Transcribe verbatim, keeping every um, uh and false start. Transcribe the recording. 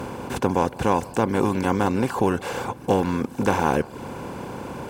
var att prata med unga människor om det här